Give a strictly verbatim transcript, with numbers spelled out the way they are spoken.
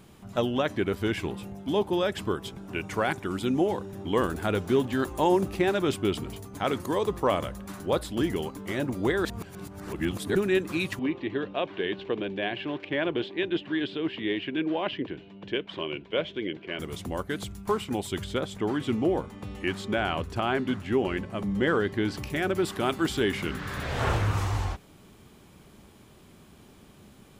Elected officials, local experts, detractors, and more. Learn how to build your own cannabis business, how to grow the product, what's legal, and where. Tune in each week to hear updates from the National Cannabis Industry Association in Washington, tips on investing in cannabis markets, personal success stories, and more. It's now time to join America's Cannabis Conversation.